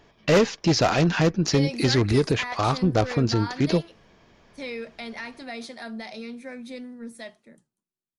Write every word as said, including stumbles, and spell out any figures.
Elf dieser Einheiten sind isolierte Sprachen, davon sind wiederum to an activation of the androgen receptor.